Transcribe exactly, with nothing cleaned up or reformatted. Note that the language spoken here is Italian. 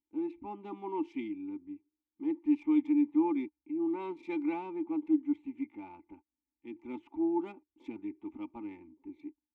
Risponde a monosillabi. Mette i suoi genitori in un'ansia grave quanto giustificata e trascura, sia detto fra parentesi,